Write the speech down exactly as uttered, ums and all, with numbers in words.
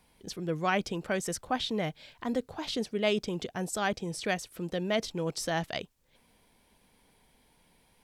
from the writing process questionnaire and the questions relating to anxiety and stress from the MedNord survey.